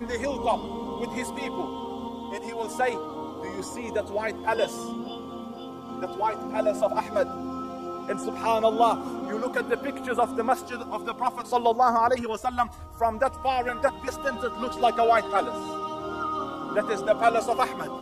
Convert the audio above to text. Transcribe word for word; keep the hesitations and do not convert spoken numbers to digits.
the hilltop with his people, and he will say, do you see that white palace? That white palace of Ahmad? And subhanallah, you look at the pictures of the masjid of the Prophet sallallahu alaihi wasallam, from that far and that distance it looks like a white palace. That is the palace of Ahmad.